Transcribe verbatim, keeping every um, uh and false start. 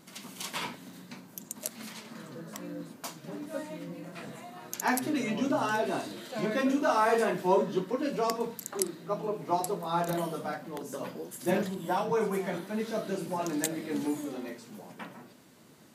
Actually, you do the iodine. You can do the iodine first. You put a drop of, a couple of drops of iodine on the pectoral surface. Then that way we can finish up this one and then we can move to the next one.